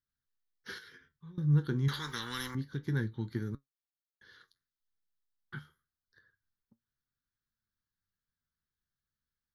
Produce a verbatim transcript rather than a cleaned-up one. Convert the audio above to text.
うん、なんか日本であまり見かけない光景だな。